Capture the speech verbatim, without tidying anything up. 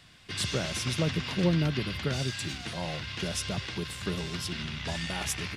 Express is like a core nugget of gratitude, all dressed up with frills and bombastic